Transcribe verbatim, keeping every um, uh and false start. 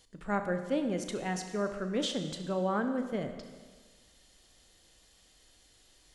The proper thing is to ask your permission to go on with it.